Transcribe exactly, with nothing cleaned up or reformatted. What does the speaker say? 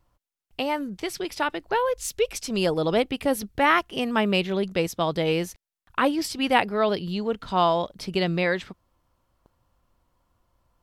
And this week's topic, well, it speaks to me a little bit because back in my Major League Baseball days, I used to be that girl that you would call to get a marriage proposal.